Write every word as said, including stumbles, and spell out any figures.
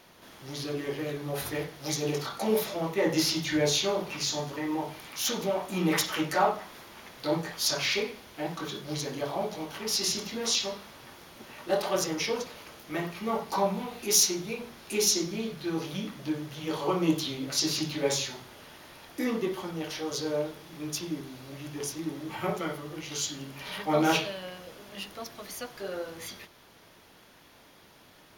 vous allez réellement faire, vous allez être confronté à des situations qui sont vraiment souvent inextricables. Donc, sachez hein, que vous allez rencontrer ces situations. La troisième chose, maintenant, comment essayer, essayer de, de, d'y remédier à ces situations? Une des premières choses, euh, je suis... Je pense, euh, je pense, professeur, que c'est